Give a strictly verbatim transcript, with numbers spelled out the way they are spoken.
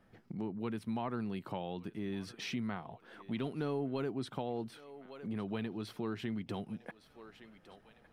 what is modernly called is Shimao. We don't know what it was called, you know, when it was flourishing. We don't.